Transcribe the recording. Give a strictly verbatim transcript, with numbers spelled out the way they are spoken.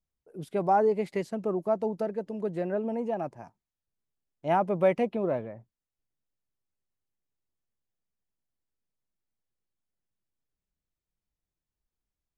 उसके बाद एक स्टेशन पर रुका तो उतर के तुमको जनरल में नहीं जाना था? यहाँ पे बैठे क्यों रह गए?